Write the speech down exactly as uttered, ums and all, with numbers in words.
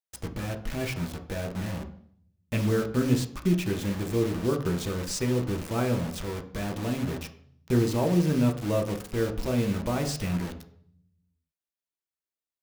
The bad passions of bad men, and where earnest preachers and devoted workers are assailed with violence or with bad language, there is always enough love of fair play in the bystander